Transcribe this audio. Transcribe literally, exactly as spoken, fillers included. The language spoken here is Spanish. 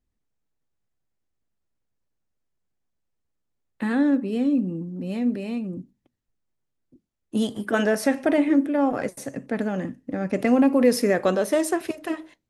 Ah, bien, bien, bien. Y, y cuando haces, por ejemplo, es- perdona, ya va, que tengo una curiosidad, cuando haces esas fiestas